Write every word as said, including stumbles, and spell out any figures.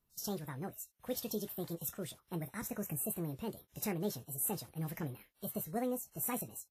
Change without notice. Quick strategic thinking is crucial, and with obstacles consistently impending, determination is essential in overcoming them. It's this willingness, decisiveness,